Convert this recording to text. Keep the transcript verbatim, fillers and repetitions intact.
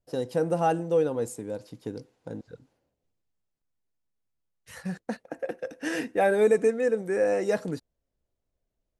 Yani kendi halinde oynamayı seviyor erkek kedi bence. Yani öyle demeyelim de yakın.